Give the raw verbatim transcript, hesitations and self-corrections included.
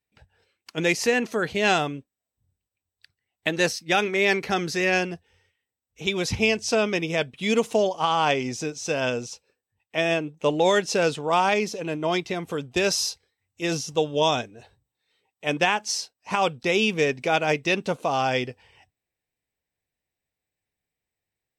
And they send for him, and this young man comes in. He was handsome, and he had beautiful eyes, it says. And the Lord says, rise and anoint him, for this is the one. And that's how David got identified